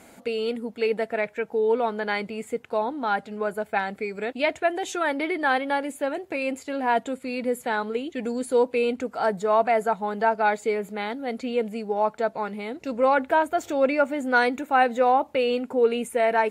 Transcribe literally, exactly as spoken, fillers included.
Payne, who played the character Cole on the nineties sitcom, Martin was a fan favorite. Yet when the show ended in nineteen ninety-seven, Payne still had to feed his family. To do so, Payne took a job as a Honda car salesman when T M Z walked up on him. To broadcast the story of his nine to five job, Payne Coley said, "I